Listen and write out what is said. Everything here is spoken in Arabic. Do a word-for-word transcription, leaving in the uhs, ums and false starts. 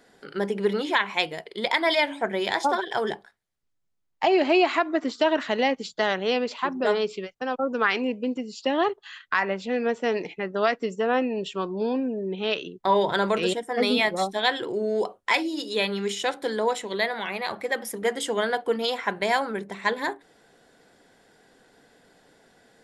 ما تجبرنيش على حاجة، لا انا ليا الحرية اه اشتغل او لا. ايوه، هي حابه تشتغل خليها تشتغل، هي مش حابه بالظبط. ماشي. بس انا برضو مع ان البنت تشتغل، علشان مثلا احنا دلوقتي في زمن مش مضمون نهائي. اه انا برضو هي شايفة ان لازم هي تبقى. تشتغل، واي يعني مش شرط اللي هو شغلانة معينة او كده، بس بجد شغلانة تكون هي حباها ومرتاحة لها.